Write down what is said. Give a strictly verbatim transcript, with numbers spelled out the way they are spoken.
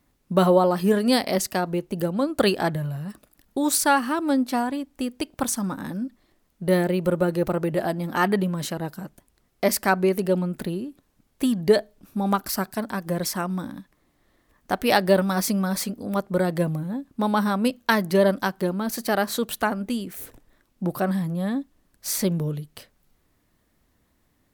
bahwa lahirnya S K B tiga Menteri adalah usaha mencari titik persamaan dari berbagai perbedaan yang ada di masyarakat. S K B tiga Menteri tidak memaksakan agar sama, tapi agar masing-masing umat beragama memahami ajaran agama secara substantif, bukan hanya simbolik.